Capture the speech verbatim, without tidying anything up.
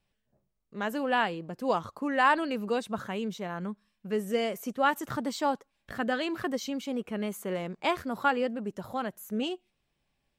מה זה אולי? בטוח. כולנו נפגוש בחיים שלנו, וזה סיטואציות חדשות, חדרים חדשים שניכנס אליהם. איך נוכל להיות בביטחון עצמי